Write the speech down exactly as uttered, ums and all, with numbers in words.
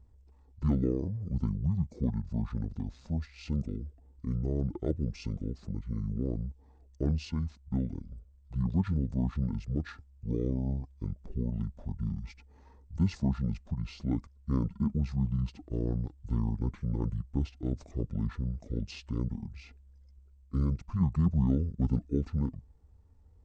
The Alarm, with a re-recorded version of their first single, a non-album single from nineteen eighty-one, Unsafe Building. The original version is much rawer and poorly produced. This version is pretty slick, and it was released on their nineteen ninety Best Of compilation called Standards. And Peter Gabriel with an alternate